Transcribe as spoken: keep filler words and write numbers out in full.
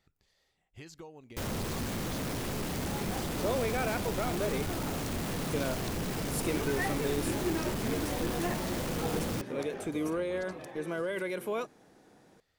His goal in game. Well, we got Apple Drop ready. Gonna skim through some of these. Do I get to the rare? Here's my rare. Do I get a foil?